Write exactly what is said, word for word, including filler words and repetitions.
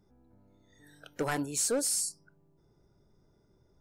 Tuhan Yesus